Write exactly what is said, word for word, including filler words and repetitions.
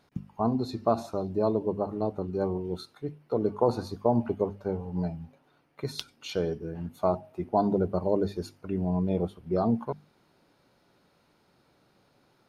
Quando si passa dal dialogo parlato al dialogo scritto, le cose si complicano ulteriormente. Che succede, infatti, quando le parole si esprimono nero su bianco?